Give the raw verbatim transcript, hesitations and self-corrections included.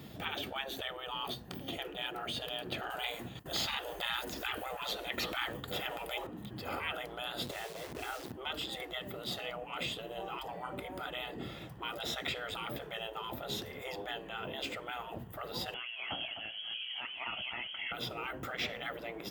Past Wednesday, we lost Jim Dent, our city attorney. The sudden death that we wasn't expecting. Jim will be highly missed, and as much as he did for the city of Washington and all the work he put in, by the six years I've been in office, he's been uh, instrumental for the city. And I appreciate everything he's